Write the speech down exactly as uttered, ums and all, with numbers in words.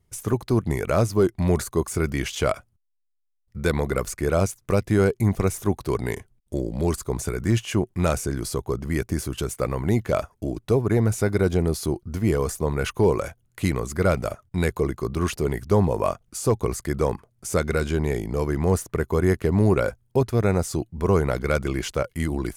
Strukturni razvoj Murskog Središća. Demografski rast pratio je infrastrukturni. U Murskom Središću, naselju s oko dvije tisuće stanovnika, u to vrijeme sagrađene su dvije osnovne škole, kino zgrada, nekoliko društvenih domova, Sokolski dom, sagrađen je i novi most preko rijeke Mure, otvorena su brojna gradilišta i ulice.